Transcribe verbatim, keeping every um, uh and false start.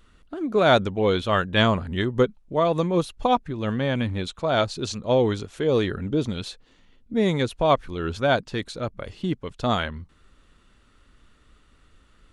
I'm glad the boys aren't down on you, but while the most popular man in his class isn't always a failure in business, being as popular as that takes up a heap of time.